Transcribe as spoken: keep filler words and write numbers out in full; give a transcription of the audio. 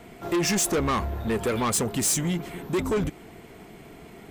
Et justement, l'intervention qui suit découle du